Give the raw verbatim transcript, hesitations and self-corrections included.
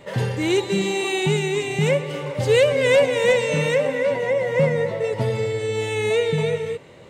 Dili